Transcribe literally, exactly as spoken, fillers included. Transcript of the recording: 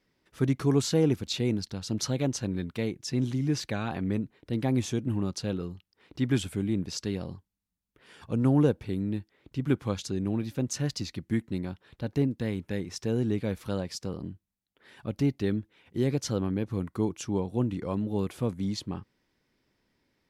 For de kolossale fortjenester, som trekantshandlen gav til en lille skare af mænd dengang i syttenhundredetallet, de blev selvfølgelig investeret. Og nogle af pengene, de blev postet i nogle af de fantastiske bygninger, der den dag i dag stadig ligger i Frederiksstaden. Og det er dem, jeg har taget mig med på en gåtur rundt i området for at vise mig.